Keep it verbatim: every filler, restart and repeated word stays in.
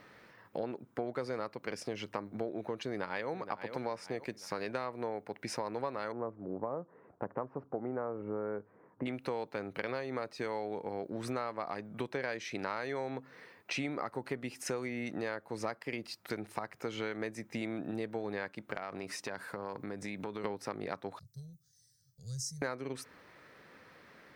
On poukazuje na to presne, že tam bol ukončený nájom a potom vlastne, keď sa nedávno podpísala nová nájomná zmluva, tak tam sa spomína, že týmto ten prenajímateľ uznáva aj doterajší nájom, čím ako keby chceli nejako zakryť ten fakt, že medzi tým nebol nejaký právny vzťah medzi Bodorovcami a tou chatou. Na druhú